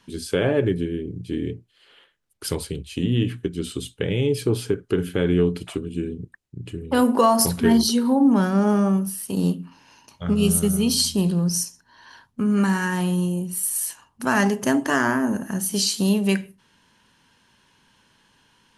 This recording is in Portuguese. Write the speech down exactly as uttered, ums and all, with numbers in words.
de série, de, de ficção científica, de suspense, ou você prefere outro tipo de, de Eu gosto mais conteúdo? de romance, nesses Ah, estilos. Mas vale tentar assistir, ver